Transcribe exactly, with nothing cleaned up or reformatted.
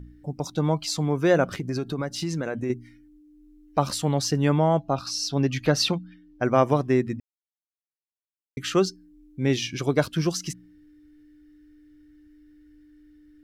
comportements qui sont mauvais, elle a pris des automatismes, elle a des... par son enseignement, par son éducation, elle va avoir des, des... quelque chose, mais je, je regarde toujours ce qui